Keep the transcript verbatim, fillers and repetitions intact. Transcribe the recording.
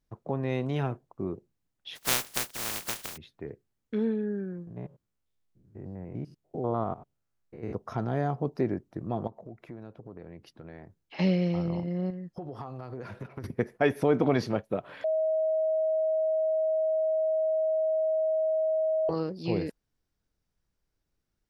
箱根にはく宿泊して、うん。ね。でね、一個は、えっと、金谷ホテルって、まあまあ高級なとこだよね、きっとね。へあの、え。ほぼ半額だったので、はい、そういうとこにしました。そういうそうです。